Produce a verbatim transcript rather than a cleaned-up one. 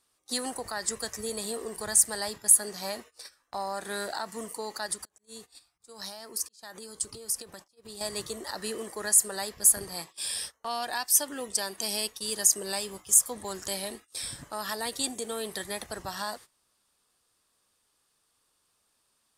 कि उनको काजू कतली नहीं, उनको रसमलाई पसंद है। और अब उनको काजू कतली जो है उसकी शादी हो चुकी है, उसके बच्चे भी हैं, लेकिन अभी उनको रसमलाई पसंद है। और आप सब लोग जानते हैं कि रसमलाई वो किसको बोलते हैं। हालांकि इन दिनों इंटरनेट पर बाहर